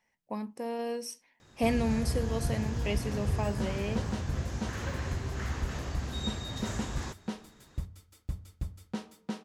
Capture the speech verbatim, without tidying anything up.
Quantas renúncias você não precisou fazer?